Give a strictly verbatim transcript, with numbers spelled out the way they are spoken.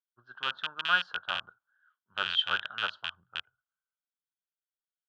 Situation gemeistert habe und was ich heute anders machen würde.